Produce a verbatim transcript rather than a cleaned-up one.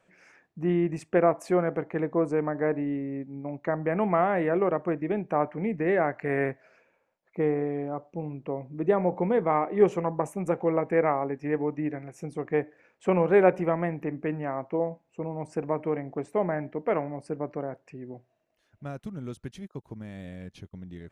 di disperazione perché le cose magari non cambiano mai, allora poi è diventata un'idea che, che appunto vediamo come va. Io sono abbastanza collaterale, ti devo dire, nel senso che sono relativamente impegnato, sono un osservatore in questo momento, però un osservatore attivo. Ma tu nello specifico come, cioè, come dire,